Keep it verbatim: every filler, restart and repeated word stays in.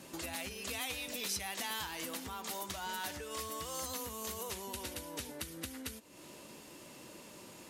Gai gai mishadayo mambo bado.